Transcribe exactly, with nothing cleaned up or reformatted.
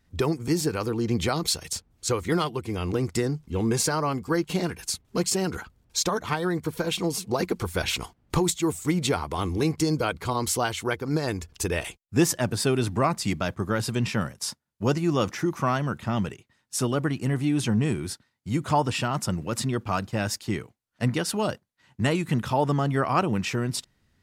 don't visit other leading job sites. So if you're not looking on LinkedIn, you'll miss out on great candidates like Sandra. Start hiring professionals like a professional. Post your free job on linkedin dot com slash recommend today. This episode is brought to you by Progressive Insurance. Whether you love true crime or comedy, celebrity interviews or news, you call the shots on what's in your podcast queue. And guess what? Now you can call them on your auto insurance.